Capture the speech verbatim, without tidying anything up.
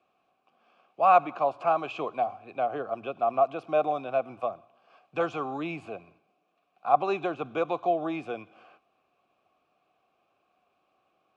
Why? Because time is short. Now, now here, I'm, just, I'm not just meddling and having fun. There's a reason. I believe there's a biblical reason